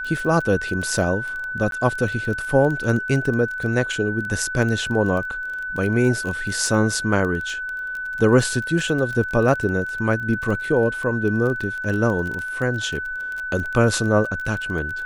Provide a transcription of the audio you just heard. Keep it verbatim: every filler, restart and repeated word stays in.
He flattered himself that after he had formed an intimate connection with the Spanish monarch by means of his son's marriage, the restitution of the Palatinate might be procured from the motive alone of friendship and personal attachment.